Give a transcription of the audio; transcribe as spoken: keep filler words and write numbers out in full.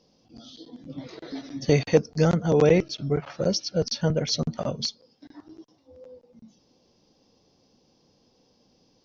They had gone away to breakfast at Henderson House.